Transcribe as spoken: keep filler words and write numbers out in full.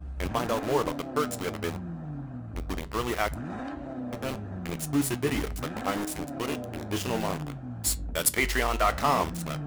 and find out more about the perks we have available, including early access and exclusive videos like behind-the-scenes footage and additional monitors. That's patreon dot com slash